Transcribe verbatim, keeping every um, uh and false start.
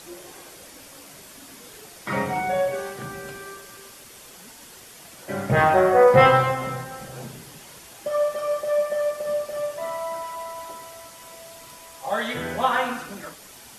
Are you blind when you're